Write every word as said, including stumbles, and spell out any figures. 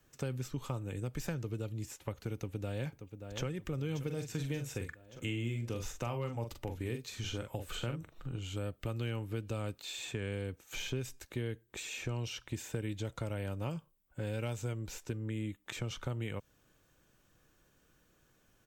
zostały wysłuchane i napisałem do wydawnictwa, które to wydaje, to wydaje czy oni planują czy wydać coś więcej. więcej. I dostałem odpowiedź, że owszem, że planują wydać e, wszystkie książki z serii Jacka Ryana e, razem z tymi książkami o